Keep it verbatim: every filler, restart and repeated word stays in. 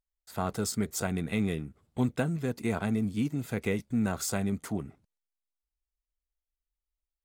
Vaters mit seinen Engeln, und dann wird er einen jeden vergelten nach seinem Tun.